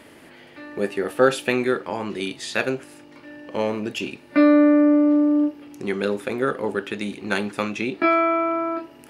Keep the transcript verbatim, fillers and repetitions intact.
with your first finger on the seventh on the G, and your middle finger over to the ninth on G,